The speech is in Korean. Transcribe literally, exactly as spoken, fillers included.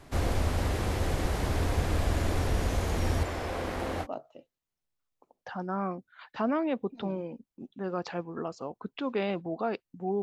같아. 다낭, 다낭에 보통 음. 내가 잘 몰라서 그쪽에 뭐가 뭐